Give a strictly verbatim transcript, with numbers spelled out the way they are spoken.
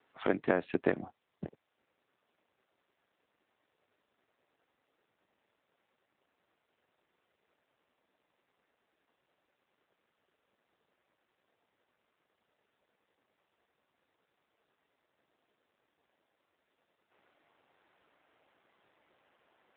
frente a este tema.